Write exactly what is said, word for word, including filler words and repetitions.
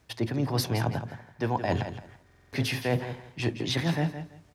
J'étais comme une grosse merde devant elle. Que tu fais? Je j'ai rien fait.